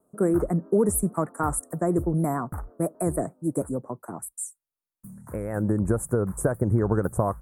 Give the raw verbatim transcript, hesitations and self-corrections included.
Agreed, an Odyssey podcast available now wherever you get your podcasts. And in just a second here, we're going to talk